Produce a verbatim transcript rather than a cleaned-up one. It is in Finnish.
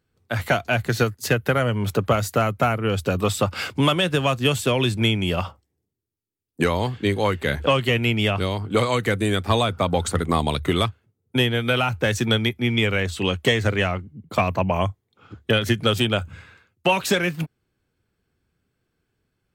Ehkä, ehkä sieltä, sieltä terävimmästä päästään tää ryöstäjä tuossa. Mutta mä mietin vaan, että jos se olisi ninja. Joo, niin oikein. Oikein ninja. Joo, oikeat ninjathan laittaa bokserit naamalle, kyllä. Niin, ne, ne lähtee sinne ninjareissulle keisaria kaatamaan. Ja sitten on siinä bokserit